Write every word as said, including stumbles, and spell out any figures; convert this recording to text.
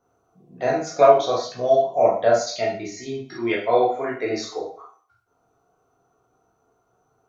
Dense clouds of smoke or dust can be seen through a powerful telescope.